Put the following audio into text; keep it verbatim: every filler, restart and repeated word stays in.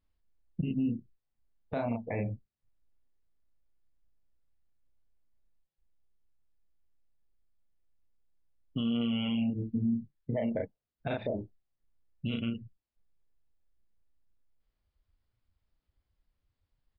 م- م. فاهمك، ايوه. م- فهمتك. انا فاهم. م- م.